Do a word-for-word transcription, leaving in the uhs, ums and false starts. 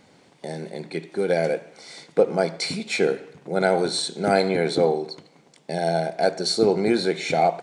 and, and get good at it. But my teacher, when I was nine years old, uh, at this little music shop,